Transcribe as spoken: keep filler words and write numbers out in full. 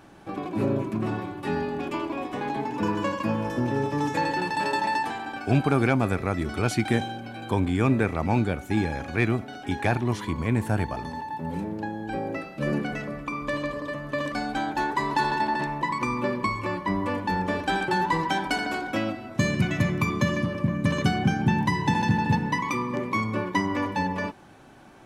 Un programa de Radio Clásica con guión de Ramón García Herrero y Carlos Jiménez Arévalo.